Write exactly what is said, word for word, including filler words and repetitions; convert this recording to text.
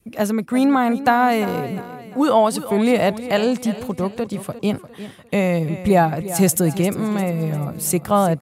Altså med Green Mind, der øh, udover selvfølgelig, at alle de produkter, de får ind, øh, bliver testet igennem øh, og sikret, at